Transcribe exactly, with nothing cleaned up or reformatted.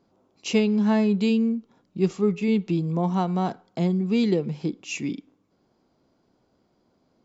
Chiang Hai Ding Zulkifli Bin Mohamed and William H Read